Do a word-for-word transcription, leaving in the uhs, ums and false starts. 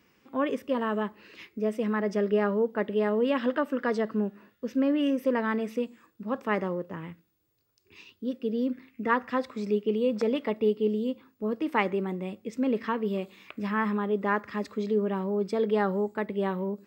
और इसके अलावा जैसे हमारा जल गया हो, कट गया हो या हल्का फुल्का जख्म हो, उसमें भी इसे लगाने से बहुत फ़ायदा होता है। ये क्रीम दांत खाज खुजली के लिए, जले कटे के लिए बहुत ही फ़ायदेमंद है। इसमें लिखा भी है जहाँ हमारे दांत खाज खुजली हो रहा हो, जल गया हो, कट गया हो